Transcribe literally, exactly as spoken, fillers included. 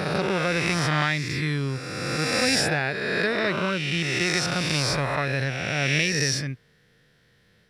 a couple of other things in mind to replace that. They're like one of the biggest companies so far that have uh, made this, and